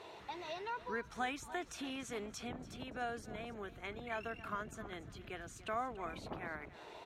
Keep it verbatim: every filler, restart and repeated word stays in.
And the indoor pool? Replace the T's in Tim Tebow's name with any other consonant to get a Star Wars character.